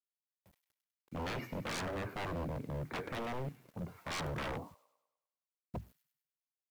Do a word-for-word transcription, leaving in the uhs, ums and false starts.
Die nächsten Bahnhöfe liegen in Göppingen und Fahrgau.